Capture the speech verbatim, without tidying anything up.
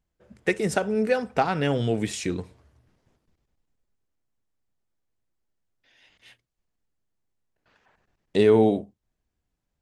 Até quem sabe inventar, né, um novo estilo. Eu